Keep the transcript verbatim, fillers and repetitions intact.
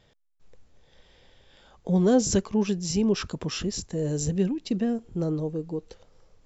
у нас закружит зимушка пушистая заберу тебя на новый год